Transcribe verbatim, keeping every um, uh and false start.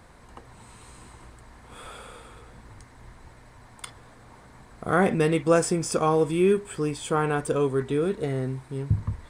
All right, many blessings to all of you. Please try not to overdo it, and you know,